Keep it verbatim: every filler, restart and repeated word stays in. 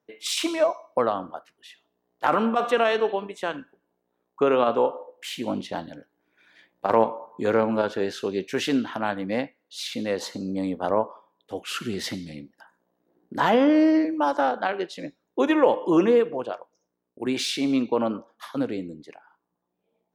치며 올라간 것 같은 것이요. 다른 박제라 해도 곤비치 않고 걸어가도 피곤치 않을. 바로 여러분과 저희 속에 주신 하나님의 신의 생명이 바로 독수리의 생명입니다. 날마다 날개치며 어디로? 은혜의 보좌로. 우리 시민권은 하늘에 있는지라.